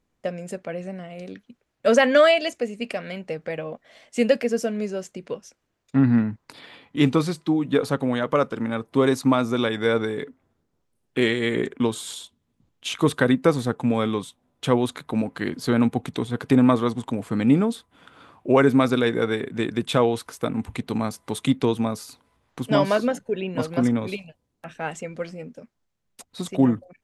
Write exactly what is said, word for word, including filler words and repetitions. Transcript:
también se parecen a él. O sea, no él específicamente, pero siento que esos son mis dos tipos. Ujú. Y entonces tú, ya, o sea, como ya para terminar, tú eres más de la idea de eh, los chicos caritas, o sea, como de los chavos que como que se ven un poquito, o sea, que tienen más rasgos como femeninos, o eres más de la idea de, de, de chavos que están un poquito más tosquitos, más, pues No, más más masculinos, masculinos. masculinos. Ajá, cien por ciento. Eso es Sí, no. cool.